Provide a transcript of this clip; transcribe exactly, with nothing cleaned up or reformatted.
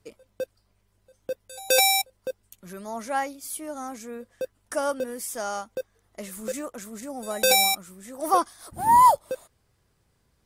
Je m'enjaille sur un jeu comme ça. Et je vous jure, je vous jure, on va aller loin. Je vous jure, on va... Oh